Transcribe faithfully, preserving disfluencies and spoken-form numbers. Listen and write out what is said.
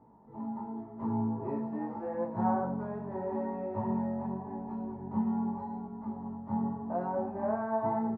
This isn't happening. I'm not